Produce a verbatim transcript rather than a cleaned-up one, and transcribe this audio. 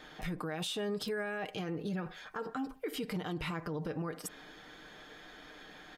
progression, Kira. And, you know, I, I wonder if you can unpack a little bit more.